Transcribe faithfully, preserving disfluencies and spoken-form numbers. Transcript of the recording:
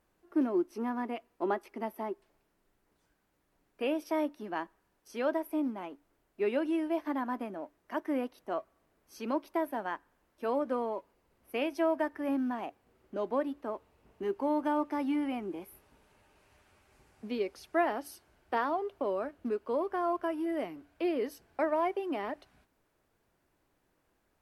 クの内側でお待ちください。停車駅は千代田線内代々木上原までの各駅と下北沢、経堂、成城学園前、上りと向ヶ丘遊園です。The express bound for Mukougaoka Yuen is arriving at